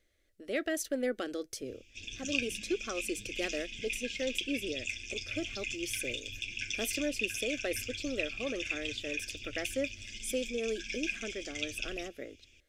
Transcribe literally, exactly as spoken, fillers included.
They're best when they're bundled too. Having these two policies together makes insurance easier and could help you save. Customers who save by switching their home and car insurance to Progressive save nearly eight hundred dollars on average.